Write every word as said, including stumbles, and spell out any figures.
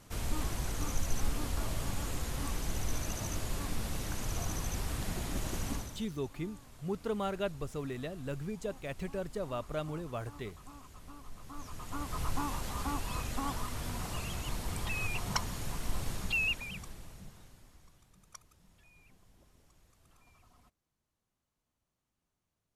ची जोखीम मूत्रमार्गात बसवलेल्या लघवीच्या कॅथेटरच्या वापरामुळे वाढते.